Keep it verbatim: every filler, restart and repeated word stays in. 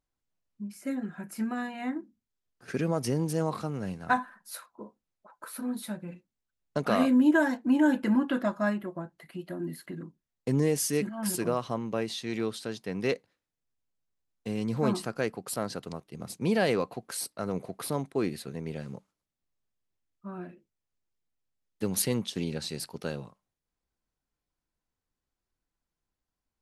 にせんはちまんえん？車全然わかんないな。あ、そこ、国産車で。あれ、なんか、未来、未来ってもっと高いとかって聞いたんですけど、違うの エヌエスエックス かな。が販売終了した時点で、えー日本一うん。高い国産車となっています。未来は国産、あ、でも国産っぽいですよね、未来も。はい。でもセンチュリーらしいです、答えは。